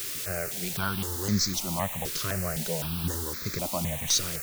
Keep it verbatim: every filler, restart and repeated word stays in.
uh, regarding Lindsay's remarkable timeline going, and then we'll pick it up on the other side.